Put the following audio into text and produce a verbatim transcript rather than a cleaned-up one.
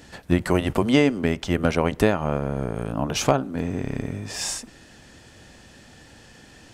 l'écurie des pommiers, mais qui est majoritaire euh, dans le cheval, mais